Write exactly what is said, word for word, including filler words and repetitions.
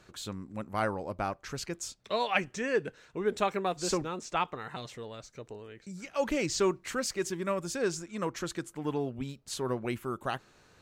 Some went viral about Triscuits. Oh, I did. We've been talking about this so, nonstop in our house for the last couple of weeks. Yeah, okay, so Triscuits, if you know what this is, you know, Triscuits, the little wheat sort of wafer crack